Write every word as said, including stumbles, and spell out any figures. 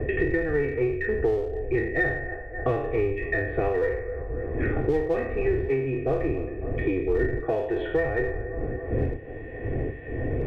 to generate a tuple in F of age and salary. We're going to use a debugging keyword called describe